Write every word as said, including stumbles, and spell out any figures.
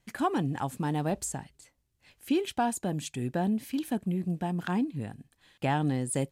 Willkommen auf meiner Website. Viel Spaß beim Stöbern, viel Vergnügen beim Reinhören. Gerne setzt